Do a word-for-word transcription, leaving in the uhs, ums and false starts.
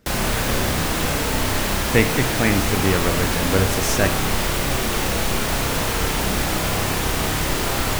They, it claims to be a religion, but it's a sect.